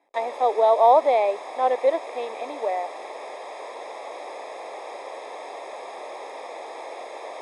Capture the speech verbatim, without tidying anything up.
I have felt well all day, not a bit of pain anywhere.